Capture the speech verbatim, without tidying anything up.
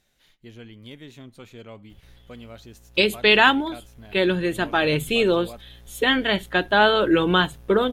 jeżeli nie wie się, co się robi, ponieważ jest Esperamos que los desaparecidos sean rescatados lo más pronto